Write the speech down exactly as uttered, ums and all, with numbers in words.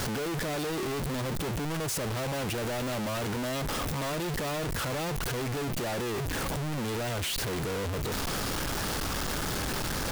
ગઈકાલે એક મહત્વપૂર્ણ સભામાં જવાના માર્ગમાં મારી કાર ખરાબ થઈ ગઈ ત્યારે હું નિરાશ થઈ ગયો હતો.